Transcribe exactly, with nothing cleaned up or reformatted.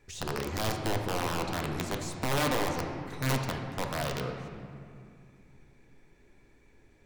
So he has been for a long time. He's explored as a content provider.